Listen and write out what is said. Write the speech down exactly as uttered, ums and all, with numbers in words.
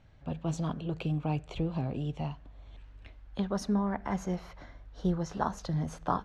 but was not looking right through her either. It was more as if he was lost in his thoughts.